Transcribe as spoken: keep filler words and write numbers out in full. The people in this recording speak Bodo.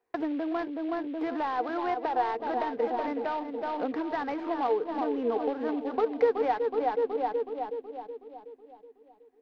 दोंमोन जेब्ला बै वेटारा गोदान रेस्टुरेन्टआव ओंखाम जानाय समाव जोंनि न'खरजों जोबोद गाज्रि